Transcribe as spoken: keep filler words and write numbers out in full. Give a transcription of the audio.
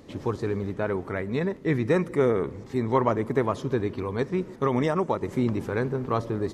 și forțele militare ucrainene. Evident că, fiind vorba de câteva sute de kilometri, România nu poate fi indiferentă într-o astfel de